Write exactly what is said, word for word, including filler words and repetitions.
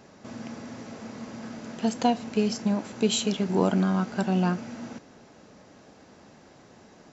поставь песню в пещере горного короля